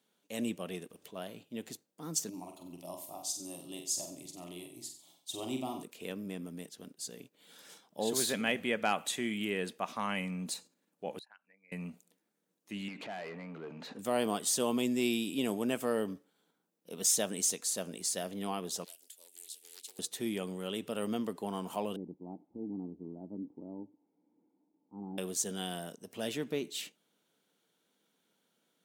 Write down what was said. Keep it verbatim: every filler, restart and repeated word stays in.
anybody that would play, you know, because bands didn't want to come to Belfast in the late seventies and early eighties. So any band that came, me and my mates went to see. Also, so was it maybe about two years behind what was happening in the U K and England? Very much so. I mean, the you know, whenever it was seventy-six, seventy-seven, you know, I was up twelve years of age. I was too young, really, but I remember going on holiday to Blackpool when I was eleven, twelve. And I was in a, the Pleasure Beach.